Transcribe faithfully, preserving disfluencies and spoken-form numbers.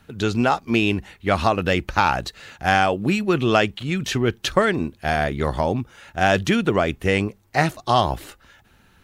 does not mean your holiday pad. Uh, we would like you to return uh, your home, uh, do the right thing, F off.